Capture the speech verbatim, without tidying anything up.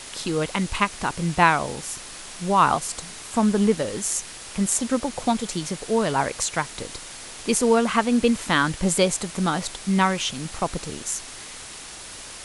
cured and packed up in barrels, whilst, from the livers, considerable quantities of oil are extracted, this oil having been found possessed of the most nourishing properties.